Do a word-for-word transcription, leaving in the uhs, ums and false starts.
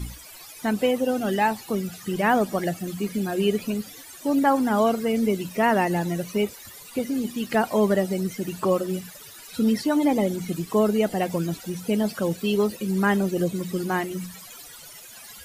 San Pedro Nolasco, inspirado por la Santísima Virgen, funda una orden dedicada a la Merced, que significa obras de misericordia. Su misión era la de misericordia para con los cristianos cautivos en manos de los musulmanes.